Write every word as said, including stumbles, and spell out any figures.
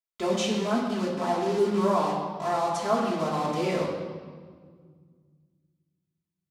Don't you monkey with my Lulu girl, or I'll tell you what I'll do.